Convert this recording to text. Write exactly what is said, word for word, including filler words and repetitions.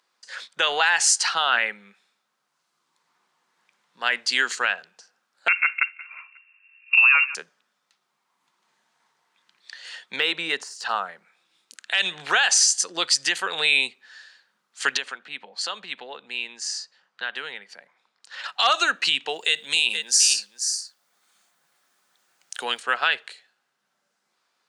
the last time, my dear friend, maybe it's time. And rest looks differently for different people. Some people, it means not doing anything. Other people, it means, it means going for a hike.